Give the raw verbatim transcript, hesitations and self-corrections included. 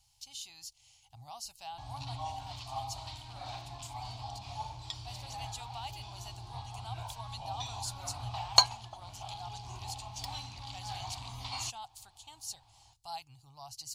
tissues, and were also found more likely to have the cancer recur after treatment. Vice President Joe Biden was at the World Economic Forum in Davos, Switzerland, asking the world's economic leaders to join the president's moonshot for cancer. Biden, who lost his